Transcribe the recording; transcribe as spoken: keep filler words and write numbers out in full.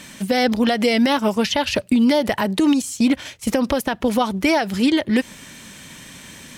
Weber ou l'A D M R recherchent une aide à domicile. C'est un poste à pourvoir dès avril. Le